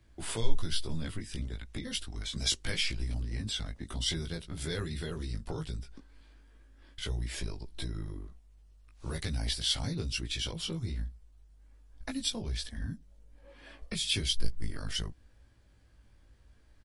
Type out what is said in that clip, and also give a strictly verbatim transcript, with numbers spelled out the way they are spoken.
focused on everything that appears to us, and especially on the inside. We consider that very, very important. So we fail to recognize the silence, which is also here. And it's always there. It's just that we are so